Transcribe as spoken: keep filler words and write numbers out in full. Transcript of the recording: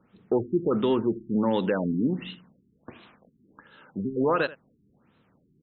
o sută douăzeci și nouă de ani minți, valoarea